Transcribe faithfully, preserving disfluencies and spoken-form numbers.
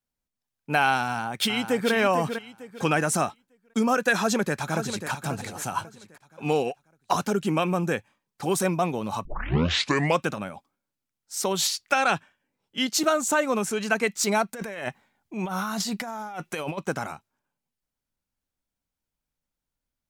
なあ聞いてくれよ。こないださ、生まれて初めて宝くじ買ったんだけどさ、もう当たる気満々で当選番号の発表して待ってたのよ。そしたら一番最後の数字だけ違ってて、マジかーって思ってたら